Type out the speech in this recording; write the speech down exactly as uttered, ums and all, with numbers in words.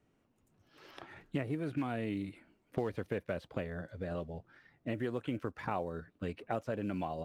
Yeah, he was my fourth or fifth best player available. And if you're looking for power, like outside of Namala,